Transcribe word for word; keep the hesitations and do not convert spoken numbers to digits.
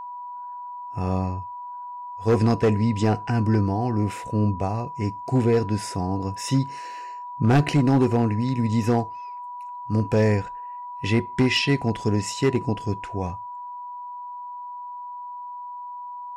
Ah, revenant à lui bien humblement, le front bas et couvert de cendres, si, m'inclinant devant lui, lui disant « Mon père, j'ai péché contre le ciel et contre toi.